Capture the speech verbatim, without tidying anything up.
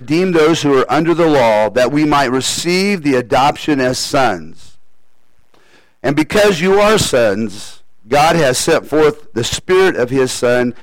redeem those who are under the law, that we might receive the adoption as sons. And because you are sons, God has sent forth the Spirit of his Son